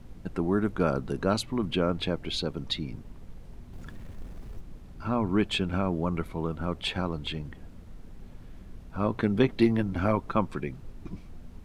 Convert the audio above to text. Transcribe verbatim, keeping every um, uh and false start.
at the Word of God, the Gospel of John, chapter seventeen. How rich and how wonderful and how challenging, how convicting and how comforting.